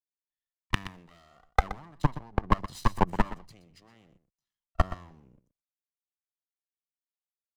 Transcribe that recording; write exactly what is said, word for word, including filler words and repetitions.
And uh, I wanted to talk a little bit about the stuff with Velveteen Dream. Um,